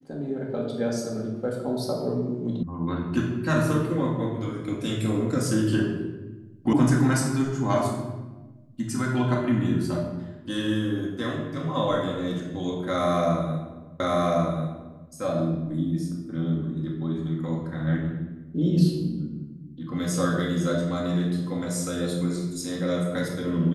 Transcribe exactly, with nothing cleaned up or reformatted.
também a caudigação ali, que vai ficar um sabor muito. Não, vai. Porque, cara, sabe que uma, uma dúvida que eu tenho que eu nunca sei que é quando você começa a fazer o churrasco, o que, que você vai colocar primeiro, sabe? Porque tem, um, tem uma ordem, né, de colocar, colocar, sei lá, linguiça, frango, e depois vem com a carne. Isso. E, e começar a organizar de maneira que começa a sair as coisas sem a galera ficar esperando muito.